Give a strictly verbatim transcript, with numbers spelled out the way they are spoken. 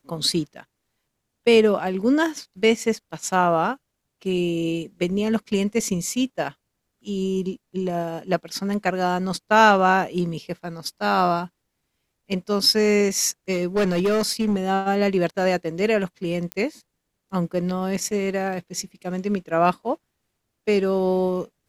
con cita. Pero algunas veces pasaba que venían los clientes sin cita y la, la persona encargada no estaba y mi jefa no estaba. Entonces, eh, bueno, yo sí me daba la libertad de atender a los clientes, aunque no ese era específicamente mi trabajo, pero